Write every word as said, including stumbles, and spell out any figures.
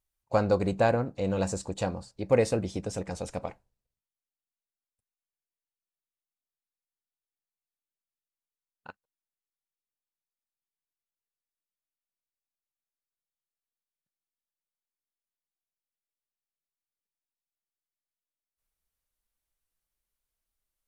Cuando gritaron, eh, no las escuchamos. Y por eso el viejito se alcanzó a escapar.